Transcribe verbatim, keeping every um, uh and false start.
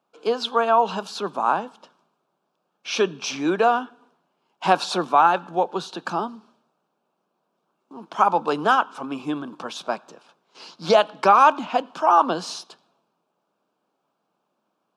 Israel have survived? Should Judah have survived what was to come? Well, probably not from a human perspective. Yet God had promised